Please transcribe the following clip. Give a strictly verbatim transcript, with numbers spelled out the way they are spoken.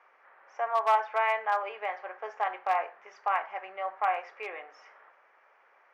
Some of us ran our events for the first time despite, despite having no prior experience.